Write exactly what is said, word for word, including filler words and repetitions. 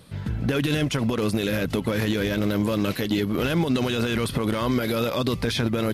De ugye nem csak borozni lehet Tokaj-hegy alján, hanem vannak egyéb. Nem mondom, hogy az egy rossz program, meg adott esetben, hogy